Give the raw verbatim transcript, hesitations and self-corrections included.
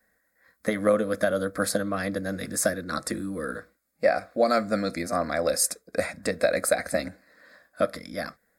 they wrote it with that other person in mind and then they decided not to, or... Yeah, one of the movies on my list did that exact thing. Okay, yeah.